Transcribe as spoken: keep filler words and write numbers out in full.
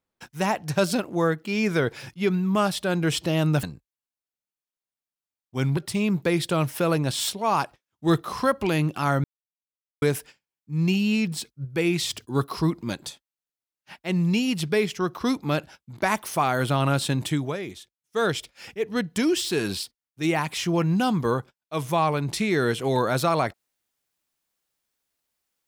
That doesn't work either. You must understand the when the team based on filling a slot, we're crippling our with needs-based recruitment. And needs-based recruitment backfires on us in two ways. First, it reduces the actual number of volunteers, or as I like